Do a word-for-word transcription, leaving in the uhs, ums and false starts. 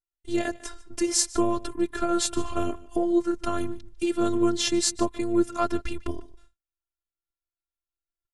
Yet this thought recurs to her all the time, even when she's talking with other people.